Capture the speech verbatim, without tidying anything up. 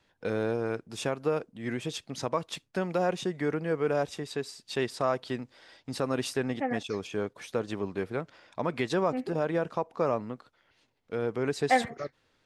Ee, dışarıda yürüyüşe çıktım. Sabah çıktığımda her şey görünüyor. Böyle her şey ses şey sakin. İnsanlar işlerine gitmeye Evet. çalışıyor. Kuşlar cıvıldıyor falan. Ama gece Hı vakti hı. her yer kapkaranlık. Ee, böyle ses Evet.